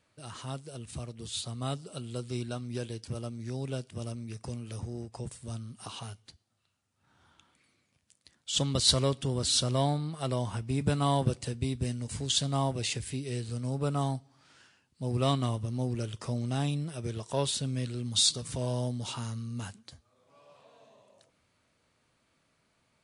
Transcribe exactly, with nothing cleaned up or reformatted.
अहद अल-फर्दुस-समद अल्लज़ी lump यलिद वलम यूलद वलम यकुन लहू कुफुवन अहद। सुम्मस्सलातु वस्सलाम अला हबीबना व तबीब नुफूसना व शफीअ ज़ुनूबना मौलाना व मौलल कौनैन अबिल क़ासिमिल मुस्तफ़ा मुहम्मद।